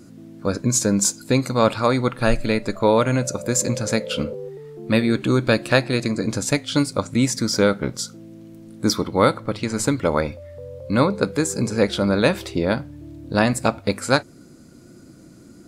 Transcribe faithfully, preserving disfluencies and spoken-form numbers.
For instance, think about how you would calculate the coordinates of this intersection. Maybe you would do it by calculating the intersections of these two circles. This would work, but here's a simpler way. Note that this intersection on the left here lines up exactly